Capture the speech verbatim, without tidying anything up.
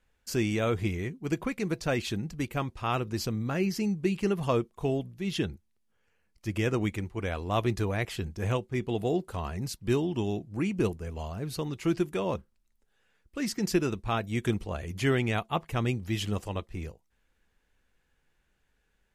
C E O here with a quick invitation to become part of this amazing beacon of hope called Vision. Together we can put our love into action to help people of all kinds build or rebuild their lives on the truth of God. Please consider the part you can play during our upcoming Vision-a-thon appeal.